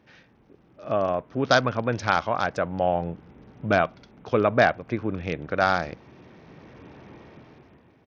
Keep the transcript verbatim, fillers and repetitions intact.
ผู้ใต้บังคับบัญชาเขาอาจจะมองแบบคนละแบบกับที่คุณเห็นก็ได้